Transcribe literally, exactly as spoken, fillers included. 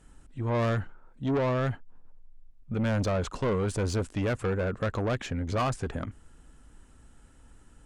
You are, you are... The man's eyes closed, as if the effort at recollection exhausted him.